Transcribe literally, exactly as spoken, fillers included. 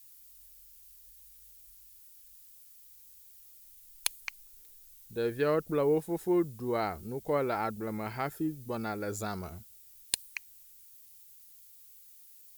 Ɖeviawo kple wo fofo ɖua nukɔ le agble me hafi gbɔna le zã me.